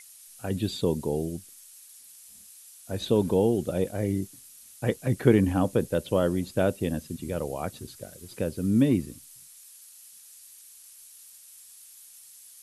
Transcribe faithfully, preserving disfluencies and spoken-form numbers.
I just saw gold. I saw gold. I, I, I, I couldn't help it. That's why I reached out to you and I said, you got to watch this guy. This guy's amazing.